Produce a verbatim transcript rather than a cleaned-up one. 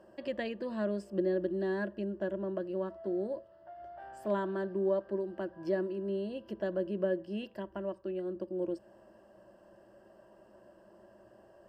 Kita itu harus benar-benar pintar membagi waktu. Selama dua puluh empat jam ini kita bagi-bagi kapan waktunya untuk ngurus